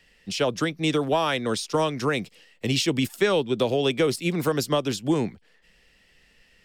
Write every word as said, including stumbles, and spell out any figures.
and shall drink neither wine nor strong drink, and he shall be filled with the Holy Ghost, even from his mother's womb.